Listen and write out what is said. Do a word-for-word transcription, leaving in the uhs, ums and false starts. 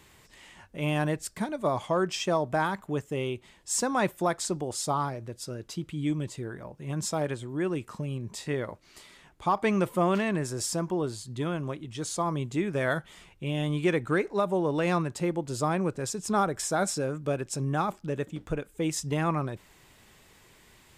And it's kind of a hard shell back with a semi-flexible side that's a T P U material. The inside is really clean too. Popping the phone in is as simple as doing what you just saw me do there, and you get a great level of lay on the table design with this. It's not excessive, but it's enough that if you put it face down on a